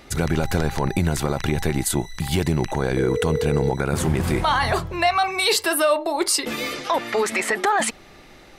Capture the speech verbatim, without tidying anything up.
Zgrabila telefon i nazvala prijateljicu, jedinu koja joj u tom trenu mogla razumjeti. Majo, nemam ništa za obući. Opusti se, donosi